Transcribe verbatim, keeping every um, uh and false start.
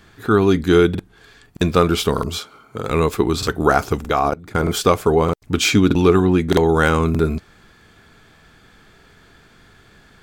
particularly good in thunderstorms. I don't know if it was like Wrath of God kind of stuff or what, but she would literally go around and